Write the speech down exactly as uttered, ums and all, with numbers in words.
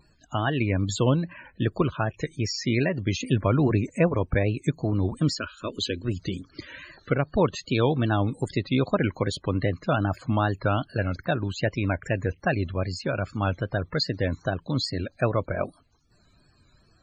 qal li hemm bżonn li kulħadd jissieled biex il-valuri Ewropej ikunu imsaħħa u segwiti. Fir-rapport tiegħu minn hawn u ftit ieħor il-korrispondent tagħna f'Malta Leonard Gallus jagħtina aktar dettalji dwar iż-żjara f'Malta tal-President tal-Kunsill Ewropew.